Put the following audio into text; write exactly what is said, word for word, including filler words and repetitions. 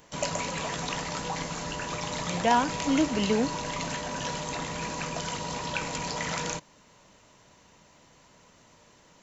Да, люблю.